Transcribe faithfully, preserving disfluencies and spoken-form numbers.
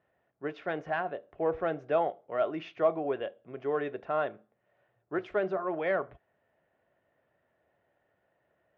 Rich friends have it. Poor friends don't, or at least struggle with it the majority of the time. Rich friends are aware.